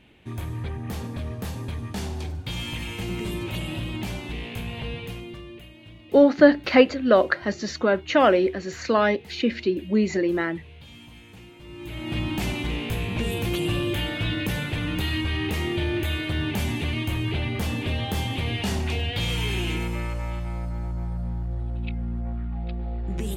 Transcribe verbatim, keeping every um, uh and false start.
Author Kate Locke has described Charlie as a sly, shifty, weaselly man.